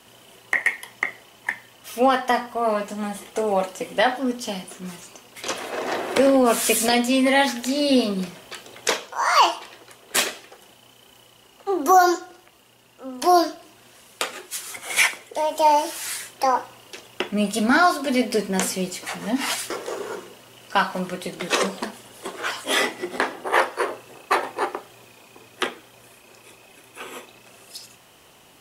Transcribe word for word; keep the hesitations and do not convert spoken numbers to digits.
Вот такой вот у нас тортик, да, получается, Настя? Тортик на день рождения. Ой. Бум. Бум. Это что? Микки Маус будет дуть на свечку, да? Как он будет дуть?